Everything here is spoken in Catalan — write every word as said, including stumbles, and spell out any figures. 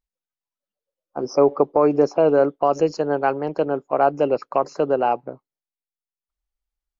El seu capoll de seda el posa generalment en el forat de l'escorça de l'arbre.